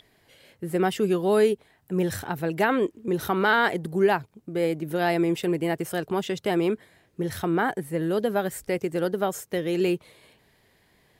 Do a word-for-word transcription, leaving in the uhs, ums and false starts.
זה משהו הירואי, מלח... אבל גם מלחמה דגולה בדברי הימים של מדינת ישראל, כמו ששת הימים, מלחמה זה לא דבר אסתטי, זה לא דבר סטרילי.